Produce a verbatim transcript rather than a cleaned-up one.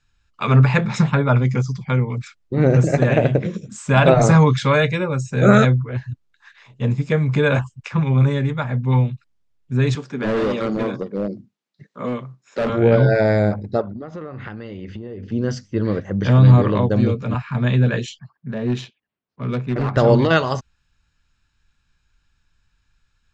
انا بحب حسن حبيب على فكره، صوته حلو برضه. بس يعني، بس عارف اه. مسهوك شويه كده، بس بحبه. يعني في كام كده كام اغنيه ليه بحبهم، زي شفت ايوه بعينيا فاهم وكده. قصدك اه. اه طب و فهو. طب مثلا حماقي، في في ناس كتير ما بتحبش يا حماقي، بيقول لك نهار دمه ابيض، انا تقيل. حماقي ده العيش، العيش. اقول لك ايه، انت بعشقه والله جدا. العظيم